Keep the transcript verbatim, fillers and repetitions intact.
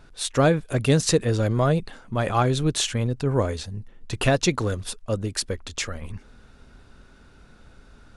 Strive against it as I might, my eyes would strain at the horizon to catch a glimpse of the expected train.